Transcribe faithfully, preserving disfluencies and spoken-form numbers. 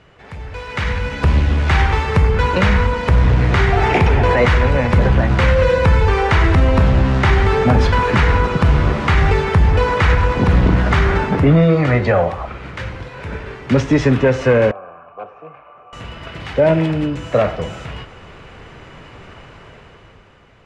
Saya senang ya, selesai. Nah, seperti itu. Ini meja. Mesti sentiasa bersih dan teratur.